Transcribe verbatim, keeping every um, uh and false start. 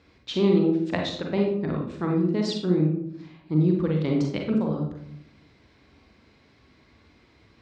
Channing fetched a banknote from this room, and you put it into the envelope.